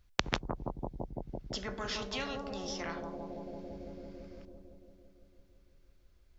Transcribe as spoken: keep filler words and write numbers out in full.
тебе больше делать нехера